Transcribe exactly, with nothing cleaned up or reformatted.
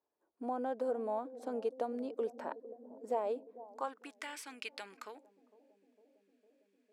मन'धर्म संगीतमनि उल्था, जाय कल्पिता संगीतमखौ